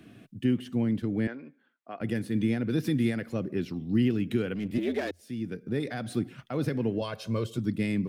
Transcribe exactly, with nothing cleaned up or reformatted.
Duke's going to win uh, against Indiana, but this Indiana club is really good. I mean, did you guys see that? They absolutely, I was able to watch most of the game